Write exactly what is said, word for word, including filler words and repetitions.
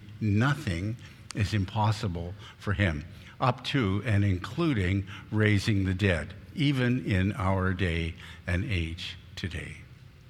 Nothing is impossible for him, up to and including raising the dead, even in our day and age today.